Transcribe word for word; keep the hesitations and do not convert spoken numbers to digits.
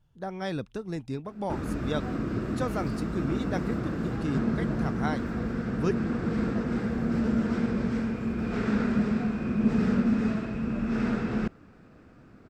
đang ngay lập tức lên tiếng bác bỏ sự việc, cho rằng chính quyền Mỹ đang kết thúc nhiệm kỳ một cách thảm hại. Với